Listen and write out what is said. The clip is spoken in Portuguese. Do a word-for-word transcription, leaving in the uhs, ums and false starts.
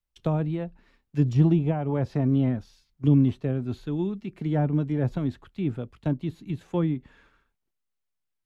história de desligar o S N S do Ministério da Saúde e criar uma direção executiva. Portanto, isso, isso foi